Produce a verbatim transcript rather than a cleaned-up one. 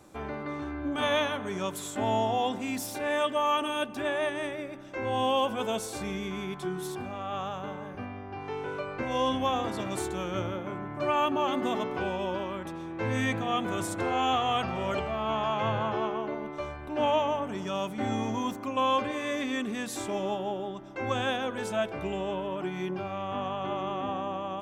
Merry of soul, he sailed on a day over the sea to sky. Bull was astern, Brum on the port, Big on the starboard bow. Glory of youth glowed in his soul. Where is that glory now?